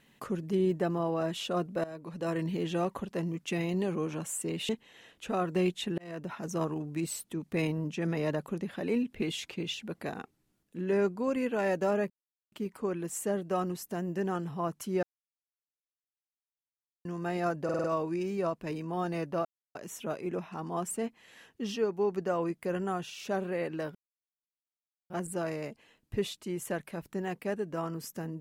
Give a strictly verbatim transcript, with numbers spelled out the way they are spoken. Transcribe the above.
کردی دما و شاد به گهدارن هیجا کردن نوچین روژا سیش چارده چله دو هزار و بیست و پنج میاده کردی خلیل پیش کش بکه. لگوری رایداره که کل سر دانستندنان هاتیه نومه داوی یا پیمان دا اسرائیل و حماس جبو بداوی کرنا شر لغزای پشتی سرکفتنه کد دانستند